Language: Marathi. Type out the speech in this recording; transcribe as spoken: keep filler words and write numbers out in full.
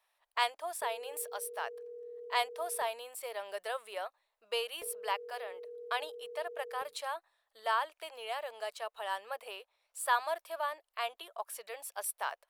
अँथोसायनिन्स असतात. अँथोसायनिनचे रंगद्रव्य बेरीज, ब्लॅककरंट आणि इतर प्रकारच्या लाल ते निळ्या रंगाच्या फळांमध्ये सामर्थ्यवान अँटीऑक्सिडंट्स असतात.